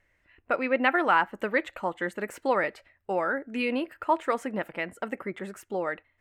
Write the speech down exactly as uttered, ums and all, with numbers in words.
But we would never laugh at the rich cultures that explore it, or the unique cultural significance of the creatures explored.